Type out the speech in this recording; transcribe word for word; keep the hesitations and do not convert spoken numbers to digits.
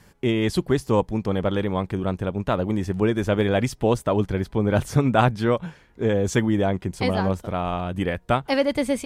E su questo appunto ne parleremo anche durante la puntata, quindi se volete sapere la risposta, oltre a rispondere al sondaggio, eh, seguite anche insomma esatto. la nostra diretta. E vedete se,